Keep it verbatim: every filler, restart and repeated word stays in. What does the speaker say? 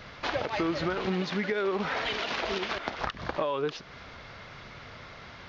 Up those mountains we go. Oh, this